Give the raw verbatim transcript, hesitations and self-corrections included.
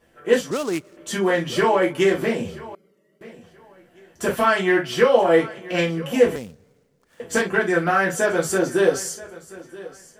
It's really to enjoy giving. To find your joy in giving. Second Corinthians nine seven says this.